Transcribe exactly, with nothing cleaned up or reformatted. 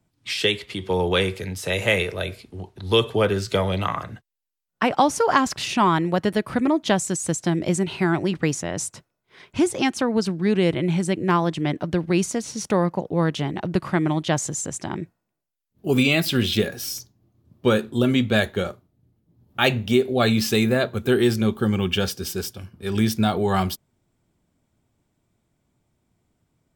shake people awake and say, hey, like, w- look what is going on. I also asked Sean whether the criminal justice system is inherently racist. His answer was rooted in his acknowledgement of the racist historical origin of the criminal justice system. Well, the answer is yes, but let me back up. I get why you say that, but there is no criminal justice system, at least not where I'm.